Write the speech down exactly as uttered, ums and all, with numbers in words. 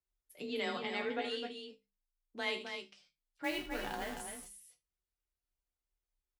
you know, and everybody like, like prayed for us.